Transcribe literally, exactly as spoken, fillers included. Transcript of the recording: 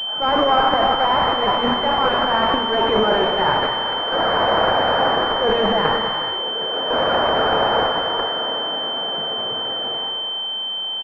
Try to walk that back, and if you step on a crack, you break your mother's back. So there's that.